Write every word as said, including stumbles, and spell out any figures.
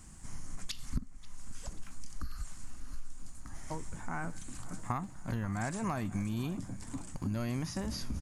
Have. Huh? Imagine like me with no aim assist.